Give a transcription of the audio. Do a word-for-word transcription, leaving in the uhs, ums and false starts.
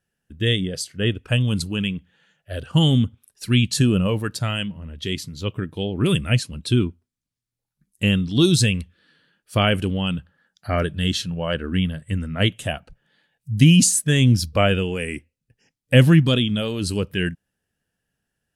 the day yesterday. The Penguins winning at home three two in overtime on a Jason Zucker goal. Really nice one, too. And losing five to one out at Nationwide Arena in the nightcap. These things, by the way, everybody knows what they're